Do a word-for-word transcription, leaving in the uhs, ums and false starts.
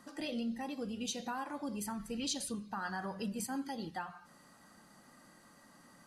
Inoltre l'incarico di viceparroco di San Felice sul Panaro e di Santa Rita.